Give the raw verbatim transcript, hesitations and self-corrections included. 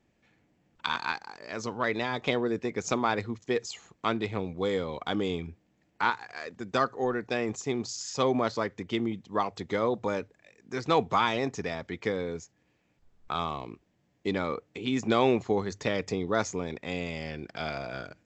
I, as of right now, I can't really think of somebody who fits under him well. I mean, I, I, the Dark Order thing seems so much like the gimme route to go, but there's no buy into that because, um, you know, he's known for his tag team wrestling, and uh,